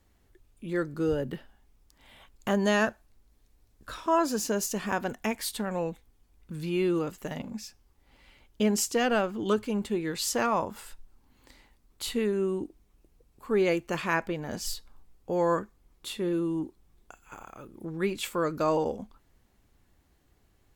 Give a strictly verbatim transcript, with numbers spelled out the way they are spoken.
you're good. And that causes us to have an external view of things instead of looking to yourself to create the happiness or to uh, reach for a goal.